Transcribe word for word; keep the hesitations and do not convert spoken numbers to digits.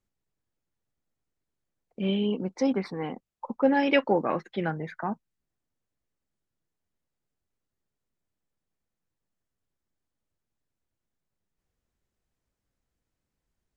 えー、めっちゃいいですね。国内旅行がお好きなんですか？